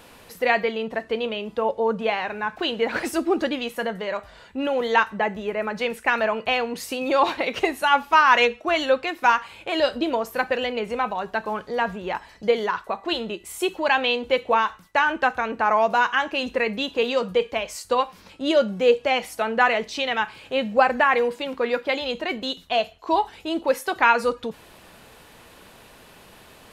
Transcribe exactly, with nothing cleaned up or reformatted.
industria dell'intrattenimento odierna, quindi da questo punto di vista davvero nulla da dire, ma James Cameron è un signore che sa fare quello che fa e lo dimostra per l'ennesima volta con La via dell'acqua, quindi sicuramente qua tanta tanta roba, anche il tre D che io detesto, io detesto andare al cinema e guardare un film con gli occhialini tre D, ecco, in questo caso tutto